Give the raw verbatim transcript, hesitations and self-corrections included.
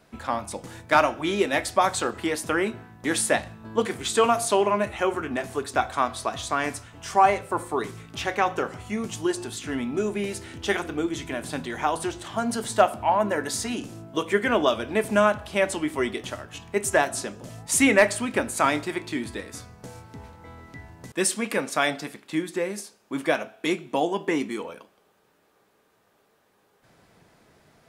console. Got a Wii, an Xbox, or a P S three? You're set. Look, if you're still not sold on it, head over to netflix dot com slash science. Try it for free. Check out their huge list of streaming movies. Check out the movies you can have sent to your house. There's tons of stuff on there to see. Look, you're gonna love it, and if not, cancel before you get charged. It's that simple. See you next week on Scientific Tuesdays. This week on Scientific Tuesdays, we've got a big bowl of baby oil.